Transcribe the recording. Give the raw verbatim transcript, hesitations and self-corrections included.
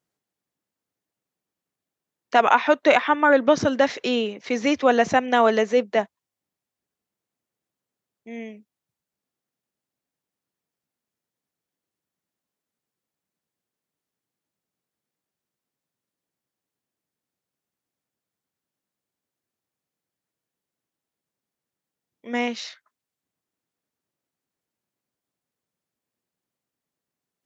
طَب أحُط أحمّر البصل ده في إيه، في زيت والّا سمنة والّا زبدة؟ إمم. ماشي.